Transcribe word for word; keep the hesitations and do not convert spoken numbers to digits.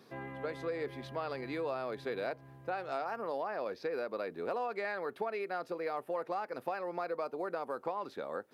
Especially if she's smiling at you, I always say that. Time, uh, I don't know why I always say that, but I do. Hello again. We're twenty-eight now till the hour, four o'clock. And a final reminder about the word now for our call this hour.